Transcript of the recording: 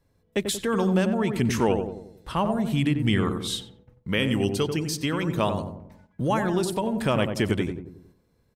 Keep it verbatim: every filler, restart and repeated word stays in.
external memory control, power heated mirrors, manual tilting steering column, wireless phone connectivity,